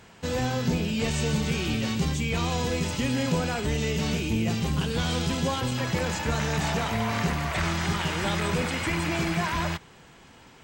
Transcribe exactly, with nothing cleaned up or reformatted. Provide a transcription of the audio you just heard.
Love me, yes indeed. She always gives me what I really need. I love to watch the girl strut her stuff. I love her when she treats me right.